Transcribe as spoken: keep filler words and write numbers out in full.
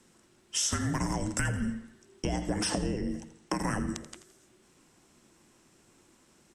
Sembra del teu o a qualsevol arreu.